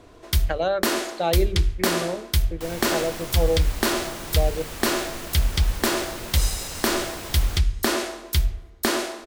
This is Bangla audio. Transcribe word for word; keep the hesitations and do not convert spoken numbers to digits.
খেলার স্টাইল ভিন্ন, সেখানে খেলার যে ধরন বা যে